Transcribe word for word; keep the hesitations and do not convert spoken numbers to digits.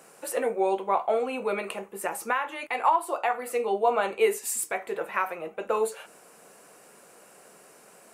in a world where only women can possess magic, and also every single woman is suspected of having it, but those